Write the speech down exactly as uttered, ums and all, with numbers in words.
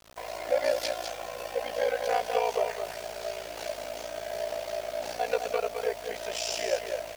Maybe it's maybe better time's over. I'm nothing but a big piece of shit.